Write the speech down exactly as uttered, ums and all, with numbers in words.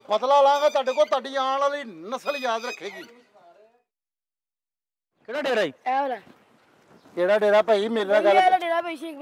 पतला लांगा तुहाडे कोल तुहाडी आने वाली नस्ल याद रखेगी। केड़ा डेरा है? ए वाला केड़ा डेरा भाई मेरे नाल गल